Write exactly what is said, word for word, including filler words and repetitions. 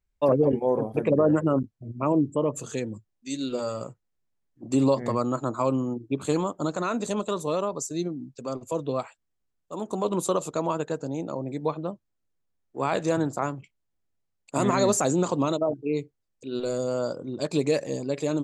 اه تبقى هي عمارة الفكره بقى ان حاجة. احنا نحاول نتصرف في خيمه دي ال- دي اللقطه بقى، مم. ان احنا نحاول نجيب خيمه. انا كان عندي خيمه كده صغيره، بس دي بتبقى الفرد واحد، فممكن برضه نتصرف في كام واحده كده تانيين، او نجيب واحده وعادي يعني نتعامل. اهم حاجه مم. بس عايزين ناخد معانا بقى ايه، ال- الاكل جاء الاكل يعني